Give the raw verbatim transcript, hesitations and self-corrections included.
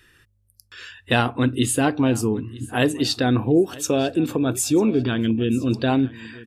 Ja, und ich sag mal so, als ich dann hoch zur Information gegangen bin und dann